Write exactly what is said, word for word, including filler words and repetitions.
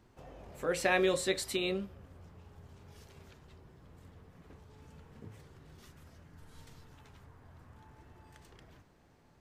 First Samuel sixteen.